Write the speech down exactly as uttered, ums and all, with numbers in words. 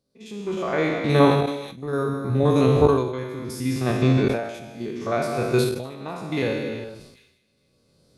Which I you know, we're more than a quarter of the way through the season, I think that that should be addressed at this point, not to be a